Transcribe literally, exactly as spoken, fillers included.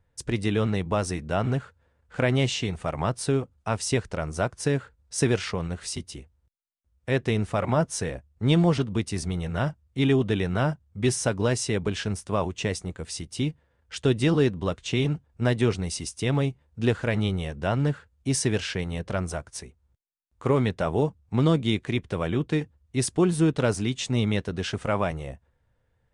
с определенной базой данных, хранящей информацию о всех транзакциях, совершенных в сети. Эта информация не может быть изменена или удалена без согласия большинства участников сети, что делает блокчейн надежной системой для хранения данных и совершения транзакций. Кроме того, многие криптовалюты используют различные методы шифрования,